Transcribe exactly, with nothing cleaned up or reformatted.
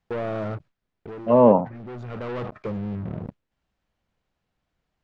و واللي هو اه كان جوزها دوت كان